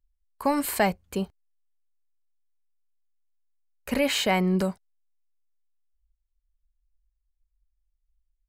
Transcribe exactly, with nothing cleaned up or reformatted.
confetti, crescendo,